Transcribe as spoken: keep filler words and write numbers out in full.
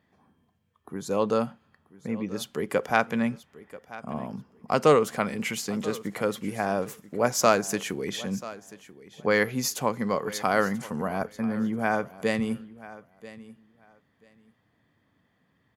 Griselda. Maybe this breakup happening. Um, I thought it was kind of interesting just because we have Westside's situation where he's talking about retiring from rap, and then you have Benny